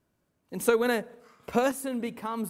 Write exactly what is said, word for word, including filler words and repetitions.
And so when a person becomes